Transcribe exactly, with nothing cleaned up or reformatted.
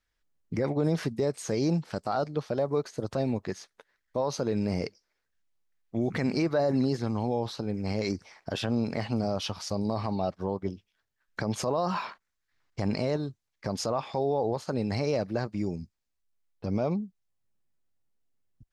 جاب جونين في الدقيقة تسعين فتعادلوا فلعبوا اكسترا تايم وكسب، فوصل النهائي. وكان ايه بقى الميزة ان هو وصل النهائي؟ عشان احنا شخصناها مع الراجل. كان صلاح كان قال كان صلاح هو وصل النهائي قبلها بيوم. تمام.